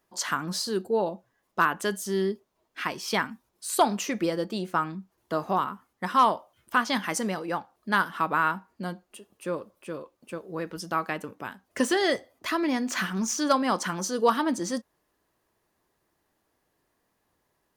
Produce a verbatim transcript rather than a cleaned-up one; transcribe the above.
尝试过把这只海象送去别的地方的话，然后发现还是没有用，那好吧，那就就就就我也不知道该怎么办。可是他们连尝试都没有尝试过，他们只是